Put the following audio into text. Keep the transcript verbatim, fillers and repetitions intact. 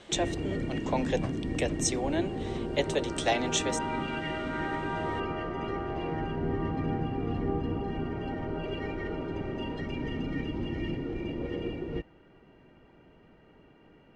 und Kongregationen, etwa die kleinen Schwestern.